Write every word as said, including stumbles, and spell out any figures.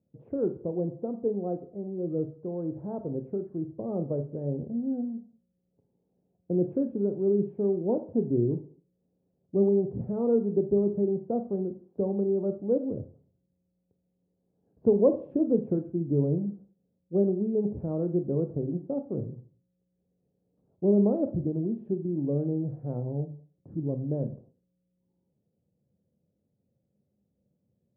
the church. But when something like any of those stories happen, the church responds by saying, eh. and the church isn't really sure what to do when we encounter the debilitating suffering that so many of us live with. So what should the church be doing when we encounter debilitating suffering? Well, in my opinion, we should be learning how to lament.